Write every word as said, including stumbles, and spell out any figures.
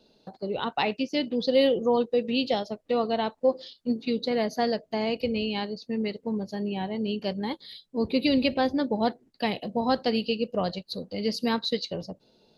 कर रही हूँ। आप आईटी से दूसरे रोल पे भी जा सकते हो, अगर आपको इन फ्यूचर ऐसा लगता है कि नहीं यार इसमें मेरे को मजा नहीं आ रहा है, नहीं करना है वो, क्योंकि उनके पास ना बहुत बहुत तरीके के प्रोजेक्ट्स होते हैं जिसमें आप स्विच कर सकते हो।